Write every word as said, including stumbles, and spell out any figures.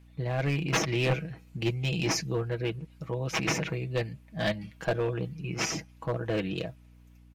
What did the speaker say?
Larry is Lear, Ginny is Goneril, Rose is Regan, and Caroline is Cordelia.